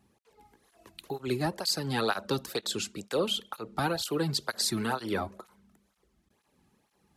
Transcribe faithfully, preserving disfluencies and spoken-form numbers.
Obligat a assenyalar tot fet sospitós, el pare surt a inspeccionar el lloc.